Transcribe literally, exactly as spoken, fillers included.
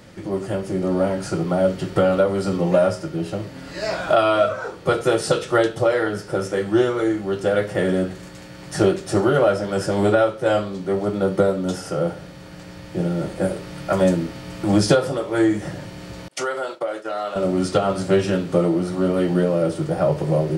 People who came through the ranks of the Magic Band. I was in the last edition. Uh, but they're such great players because they really were dedicated to, to realizing this, and without them there wouldn't have been this, uh, you know, I mean, it was definitely driven by Don, and it was Don's vision, but it was really realized with the help of all the